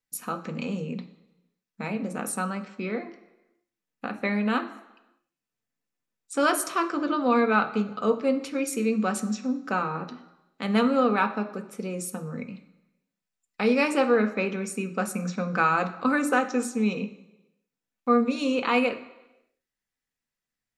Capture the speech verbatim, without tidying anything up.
is help and aid, right? Does that sound like fear? Is that fair enough? So let's talk a little more about being open to receiving blessings from God, and then we will wrap up with today's summary. Are you guys ever afraid to receive blessings from God, or is that just me? For me, I get